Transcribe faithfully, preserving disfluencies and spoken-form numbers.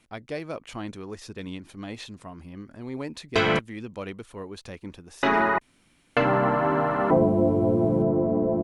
I gave up trying to elicit any information from him, and we went together to view the body before it was taken to the scene.